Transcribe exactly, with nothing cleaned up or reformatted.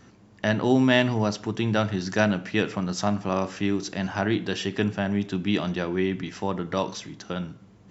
An old man who was putting down his gun appeared from the sunflower fields and hurried the shaken family to be on their way before the dogs return